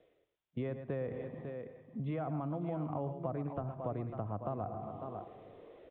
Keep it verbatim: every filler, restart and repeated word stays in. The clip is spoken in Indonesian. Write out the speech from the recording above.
yete jia manumon au parintah-parintah hatala